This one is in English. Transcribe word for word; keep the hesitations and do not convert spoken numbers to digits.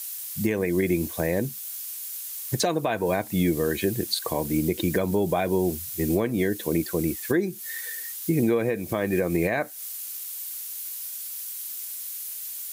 daily reading plan. It's on the Bible app, the YouVersion. It's called the Nicky Gumbel Bible in One Year, twenty twenty-three. You can go ahead and find it on the app.